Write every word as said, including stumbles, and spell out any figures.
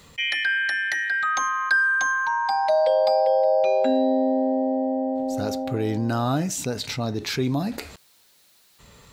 So that's pretty nice. Let's try the tree mic.